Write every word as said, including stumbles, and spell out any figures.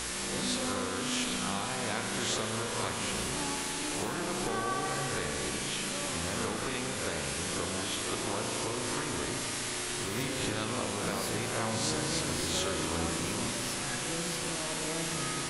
was urged I, after some reflection, ordered a bowl and bandage, and opening a vein from which the blood flowed freely, relieved him of about eight ounces of the circulating blood.